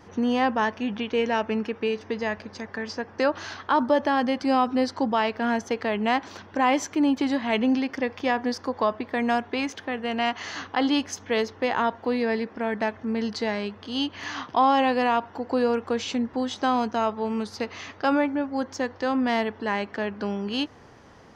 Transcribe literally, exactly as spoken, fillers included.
नहीं है। बाकी डिटेल आप इनके पेज पे जाके चेक कर सकते हो। अब बता देती हूँ आपने इसको बाय कहाँ से करना है। प्राइस के नीचे जो हेडिंग लिख रखी है आपने इसको कॉपी करना और पेस्ट कर देना है। अली एक्सप्रेस पे आपको ये वाली प्रोडक्ट मिल जाएगी। और अगर आपको कोई और क्वेश्चन पूछना हो तो आप वो मुझसे कमेंट में पूछ सकते हो, मैं रिप्लाई कर दूँगी।